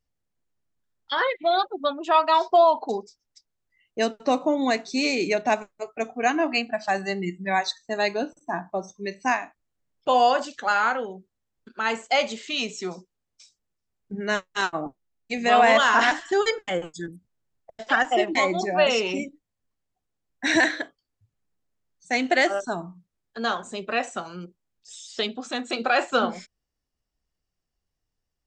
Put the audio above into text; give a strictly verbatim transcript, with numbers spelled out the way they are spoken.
Ai, vamos, vamos jogar um pouco. Eu tô com um aqui e eu tava procurando alguém pra fazer mesmo. Eu acho que você vai gostar. Posso começar? Pode, claro, mas é difícil? Não. O nível Vamos é lá. fácil e médio. É fácil É, e médio. vamos Eu acho ver. que sem pressão. Não, sem pressão. Cem por cento sem pressão.